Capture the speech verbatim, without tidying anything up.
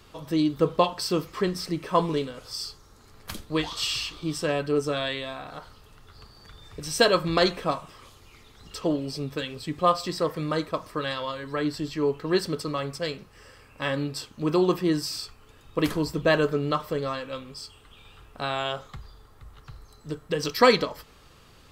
the the box of princely comeliness, which he said was a uh, it's a set of makeup tools and things. You plaster yourself in makeup for an hour, it raises your charisma to nineteen, and with all of his what he calls the better than nothing items, uh, the, there's a trade-off.